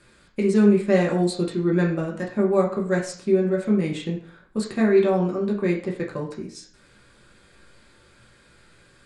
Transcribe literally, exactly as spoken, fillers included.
It is only fair also to remember that her work of rescue and reformation was carried on under great difficulties.